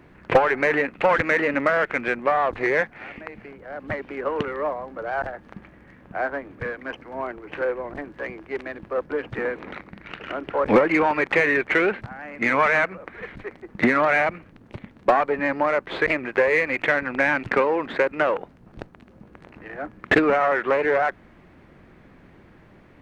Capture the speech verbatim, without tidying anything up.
Forty million, forty million Americans involved here. I may be, I may be wholly wrong, but I, I think uh, Mister Warren would serve on anything and give him any publicity. And unfortunately, well, you want me to tell you the truth? You know what happened? You know what happened? Bobby and them went up to see him today, and he turned them down cold and said no. Yeah. Two hours later, I